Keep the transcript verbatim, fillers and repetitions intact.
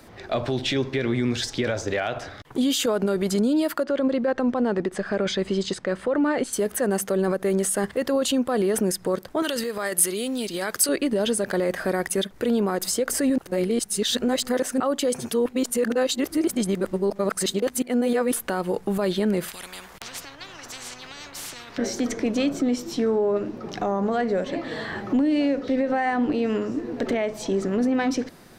Получил первый юношеский разряд. Еще одно объединение, в котором ребятам понадобится хорошая физическая форма – секция настольного тенниса. Это очень полезный спорт. Он развивает зрение, реакцию и даже закаляет характер. Принимают в секцию, а участники в военной форме. Просветительской деятельностью молодежи. Мы прививаем им патриотизм, мы занимаемся